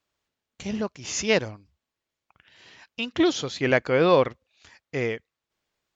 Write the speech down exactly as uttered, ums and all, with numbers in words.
¿Qué es lo que hicieron? Incluso si el acreedor eh,